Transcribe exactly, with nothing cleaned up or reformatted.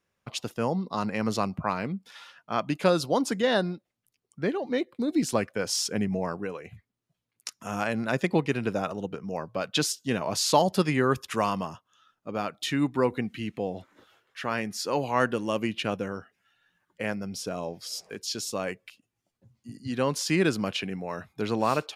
watch the film on Amazon Prime, uh, because once again, they don't make movies like this anymore, really. Uh, and I think we'll get into that a little bit more, but just, you know, a salt of the earth drama about two broken people trying so hard to love each other and themselves. It's just like, you don't see it as much anymore. There's a lot of